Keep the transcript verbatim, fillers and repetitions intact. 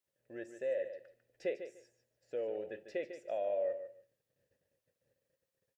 reset ticks. So the ticks are